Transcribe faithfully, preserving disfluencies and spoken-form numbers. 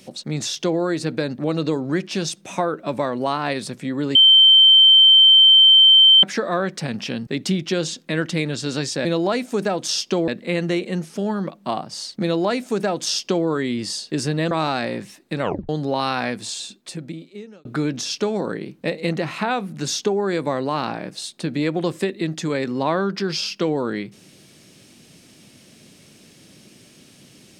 I mean, stories have been one of the richest part of our lives if you really capture our attention. They teach us, entertain us, as I said. I mean, a life without stories, and they inform us. I mean, a life without stories is an drive in our own lives to be in a good story, and to have the story of our lives, to be able to fit into a larger story